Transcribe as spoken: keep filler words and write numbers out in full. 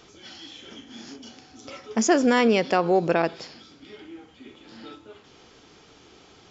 осознание того брат